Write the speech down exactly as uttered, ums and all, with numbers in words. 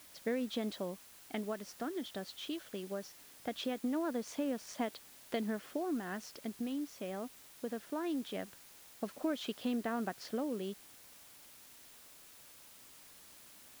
very gentle, and what astonished us chiefly was that she had no other sail set than her foremast and mainsail with a flying jib. Of course she came down but slowly,